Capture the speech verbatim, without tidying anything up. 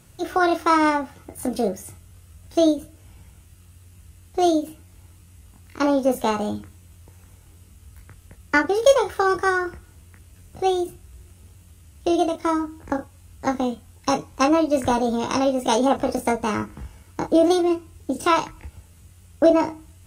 three forty-five, some juice. Please. Please. I know you just got in. Um, could you get that phone call? Please. Can you get that call? Oh, okay. I, I know you just got in here. I know you just got, you had to put your stuff down. Uh, you leaving? You tired? We not,